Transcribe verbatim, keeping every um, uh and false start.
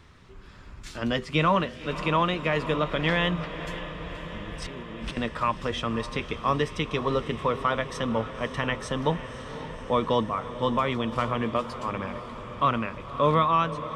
And let's get on it. Let's get on it, guys. Good luck on your end. Let's see what we can accomplish on this ticket. On this ticket, we're looking for a five X symbol, a ten X symbol, or a gold bar. Gold bar, you win five hundred bucks automatic. Automatic. Overall odds,